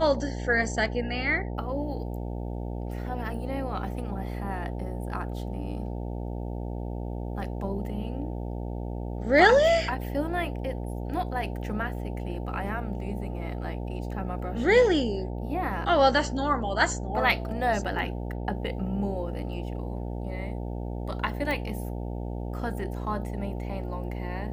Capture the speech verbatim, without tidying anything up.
for a second there. Oh, you know what? I think my hair is actually like balding. Really? I, I feel like it's not like dramatically, but I am losing it like each time I brush. Really? It. Yeah. Oh well, that's normal. That's normal. But like no, but like a bit more than usual, you know. But I feel like it's because it's hard to maintain long hair.